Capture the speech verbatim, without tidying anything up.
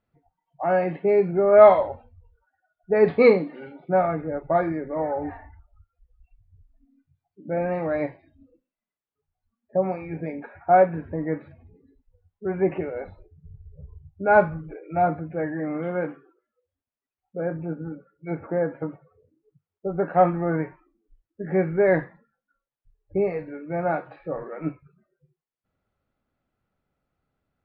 I think well. They think it's not like a five years old. But anyway, tell me what you think. I just think it's ridiculous. Not not that they're going to live it, but it just, just creates such a controversy because they're teenagers, they're not children.